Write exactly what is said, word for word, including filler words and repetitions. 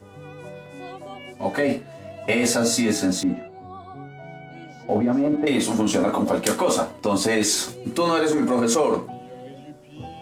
¿Ok? Es así de sencillo. Obviamente eso funciona con cualquier cosa. Entonces, tú no eres mi profesor.